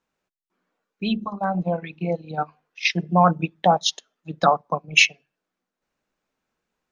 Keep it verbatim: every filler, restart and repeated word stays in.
People and their regalia should not be touched without permission.